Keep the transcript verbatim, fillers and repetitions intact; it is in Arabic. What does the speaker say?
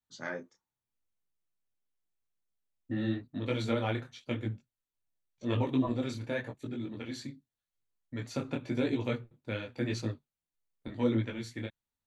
ساعات. امم مدرس زمان عليه كان شاطر جدا. انا برضو المدرس بتاعي كان فضل مدرسي من ستة ابتدائي لغاية آه، تانية ثانوي، كان هو اللي بيدرس لي ده.